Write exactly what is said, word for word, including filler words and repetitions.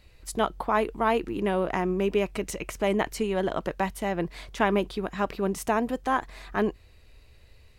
it's not quite right, but, you know, um, maybe I could explain that to you a little bit better and try and make you help you understand with that. And